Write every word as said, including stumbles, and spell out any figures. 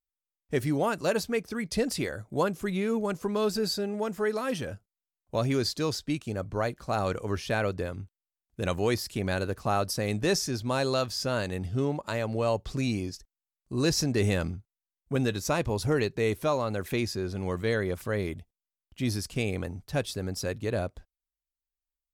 If you want, let us make three tents here, one for you, one for Moses, and one for Elijah." While he was still speaking, a bright cloud overshadowed them. Then a voice came out of the cloud saying, "This is my loved Son, in whom I am well pleased. Listen to him." When the disciples heard it, they fell on their faces and were very afraid. Jesus came and touched them and said, "Get up."